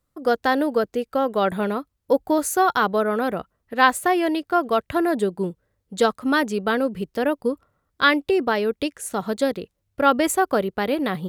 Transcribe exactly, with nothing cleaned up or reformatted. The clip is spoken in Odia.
ଗତାନୁଗତିକ ଗଢ଼ଣ ଓ କୋଷ ଆବରଣର ରାସାୟନିକ ଗଠନ ଯୋଗୁଁ ଯକ୍ଷ୍ମା ଜୀବାଣୁ ଭିତରକୁ ଆଣ୍ଟିବାୟୋଟିକ୍ ସହଜରେ ପ୍ରବେଶ କରିପାରେ ନାହିଁ ।